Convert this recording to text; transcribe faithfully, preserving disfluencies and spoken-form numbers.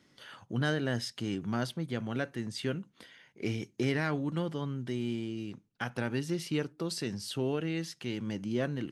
Una de las que más me llamó la atención eh, era uno donde a través de ciertos sensores que medían el